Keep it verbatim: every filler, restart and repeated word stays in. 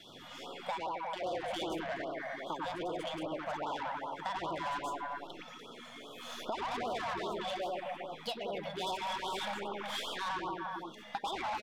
Get rid of the gas, um, but